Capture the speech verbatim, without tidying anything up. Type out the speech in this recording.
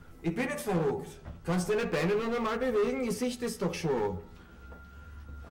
Ich bin nicht verrückt. Kannst deine Beine noch normal bewegen? Ich sehe das doch schon.